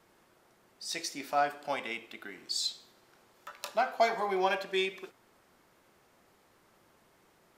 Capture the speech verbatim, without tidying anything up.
sixty-five point eight degrees. Not quite where we want it to be,